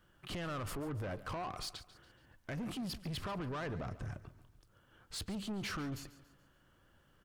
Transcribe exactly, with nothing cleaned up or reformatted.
cannot afford that cost. I think he's he's probably right about that. Speaking truth